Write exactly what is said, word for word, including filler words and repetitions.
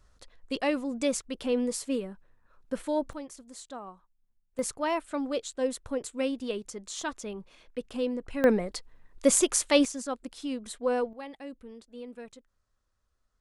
The oval disc became the sphere, the four points of the star. The square from which those points radiated, shutting, became the pyramid. The six faces of the cubes were, when opened, the inverted